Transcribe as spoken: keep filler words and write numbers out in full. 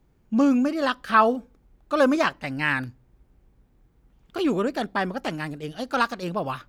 มึงไม่ได้รักเขาก็เลยไม่อยากแต่งงานก็อยู่กันด้วยกันไปมันก็แต่งงานกันเองเอ้ยก็รักกันเองเปล่าวะ